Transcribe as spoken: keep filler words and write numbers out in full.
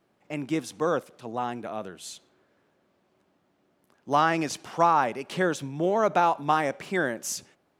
and gives birth to lying to others. Lying is pride. It cares more about my appearance